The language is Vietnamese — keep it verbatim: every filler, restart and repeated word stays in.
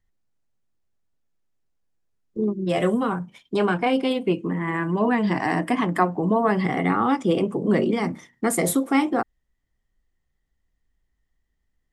Ừ, dạ đúng rồi, nhưng mà cái cái việc mà mối quan hệ, cái thành công của mối quan hệ đó thì em cũng nghĩ là nó sẽ xuất phát